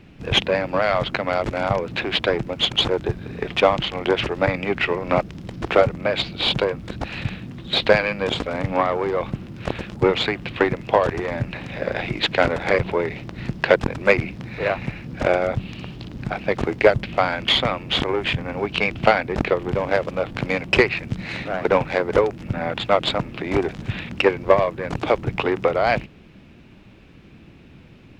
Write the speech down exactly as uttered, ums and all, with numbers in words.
This damn Rouse come out now with two statements and said that if Johnson will just remain neutral and not try to mess the stand, stand in this thing, why we'll we'll seat the Freedom Party, and uh, he's kind of halfway cutting at me. Yeah. Uh, I think we've got to find some solution, and we can't find it because we don't have enough communication. Right. We don't have it open. Now, it's not something for you to get involved in publicly, but I